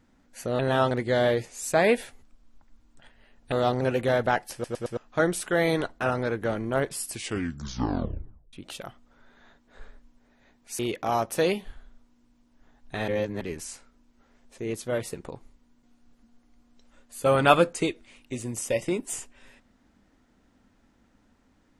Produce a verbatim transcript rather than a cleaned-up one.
So now I'm going to go save, and I'm going to go back to the, the home screen, and I'm going to go on notes to show you example feature. C R T, and it is. See, it's very simple. So another tip is in settings.